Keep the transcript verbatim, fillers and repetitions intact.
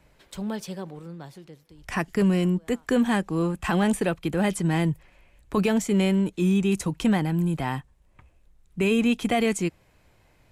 정말 제가 모르는 마술들도 가끔은 뜨끔하고 당황스럽기도 하지만 보경 씨는 이 일이 좋기만 합니다. 내일이 기다려지고